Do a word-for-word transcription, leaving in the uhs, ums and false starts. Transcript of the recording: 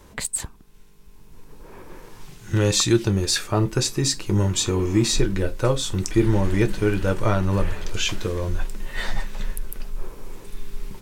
Mēs jūtamies fantastiski, mums jau viss ir gatavs, un pirmo vietu ir dabā, nu labi, par šito vēl ne.